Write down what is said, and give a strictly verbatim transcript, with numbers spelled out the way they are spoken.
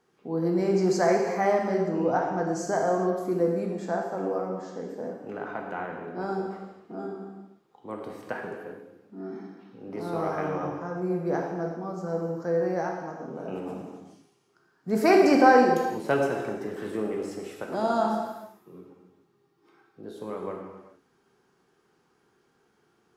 وهنيدي وسعيد حامد واحمد السقا ولطفي لبيب، مش عارفه اللي ورا مش شايفاه. لا حد عادي. اه اه برضه افتح لي كده. اه دي صوره آه حلوه. حبيبي احمد مظهر وخيريه احمد الله يرحمه. دي فين دي طيب؟ مسلسل كان تلفزيوني بس مش فاكر. اه دي صوره برضه.